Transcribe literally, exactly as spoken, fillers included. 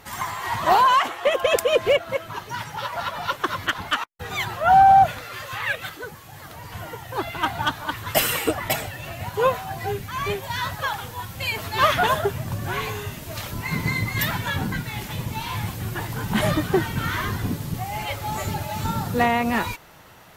โอ้ยแรงอ่ะ